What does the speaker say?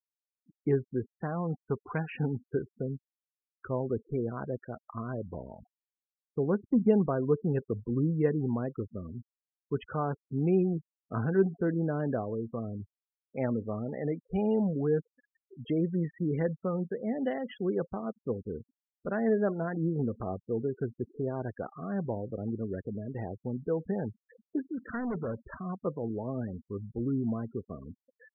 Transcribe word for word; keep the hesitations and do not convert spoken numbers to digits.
is the sound suppression system called a Chaotica Eyeball. So let's begin by looking at the Blue Yeti microphone, which cost me one hundred thirty-nine dollars on Amazon, and it came with J V C headphones and actually a pop filter. But I ended up not using the pop filter because the Chaotica Eyeball that I'm going to recommend has one built in. This is kind of the top of the line for Blue microphones.